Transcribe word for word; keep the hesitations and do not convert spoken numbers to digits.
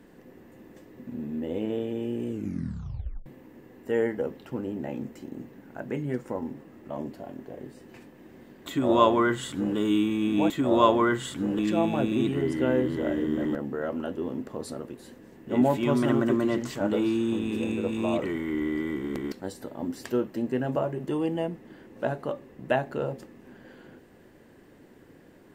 May third of twenty nineteen. I've been here for a long time, guys. Two um, hours later. Two um, hours later. All my videos, guys. I remember I'm not doing post notifications. No more post notifications later. I still, I'm still thinking about it, doing them. Back up, back up.